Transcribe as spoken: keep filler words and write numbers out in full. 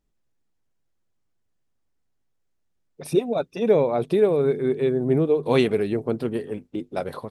Sí, pues, al tiro, al tiro de- de- en el minuto. Oye, pero yo encuentro que el- la mejor